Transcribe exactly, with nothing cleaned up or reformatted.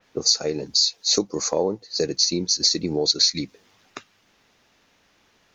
of silence, so profound that it seems the city was asleep.